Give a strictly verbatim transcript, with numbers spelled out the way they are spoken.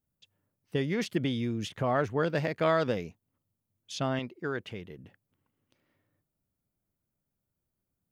There used to be used cars. Where the heck are they? Signed, Irritated.